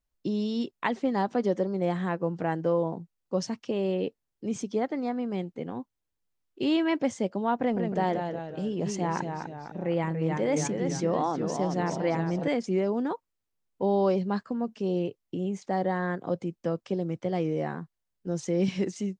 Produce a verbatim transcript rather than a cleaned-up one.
Y al final, pues yo terminé ajá, comprando cosas que ni siquiera tenía en mi mente, ¿no? Y me empecé como a preguntar, "Ey, o sea, ¿realmente decidí yo? No sé, o sea, ¿realmente decide uno? ¿O es más como que Instagram o TikTok que le mete la idea? No sé si